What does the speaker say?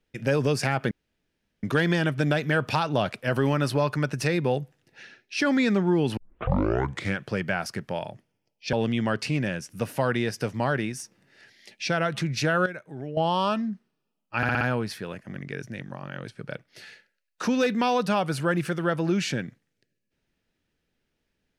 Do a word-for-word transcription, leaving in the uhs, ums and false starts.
those happen. Gray Man of the Nightmare Potluck. Everyone is welcome at the table. Show me in the rules. Can't play basketball. Sholomu Martinez, the fartiest of Martys. Shout out to Jared Ruan. I, I always feel like I'm going to get his name wrong. I always feel bad. Kool-Aid Molotov is ready for the revolution.